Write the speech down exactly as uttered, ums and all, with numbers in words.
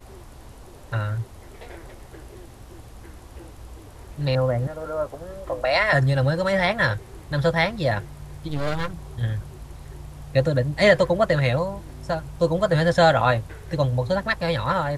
À, mèo bạn nó đôi cũng còn bé, hình như là mới có mấy tháng à, năm sáu tháng gì à, chứ nhiều lắm. Ừ. Kiểu tôi định ấy là tôi cũng có tìm hiểu sơ, tôi cũng có tìm hiểu sơ sơ rồi, tôi còn một số thắc mắc nhỏ nhỏ thôi.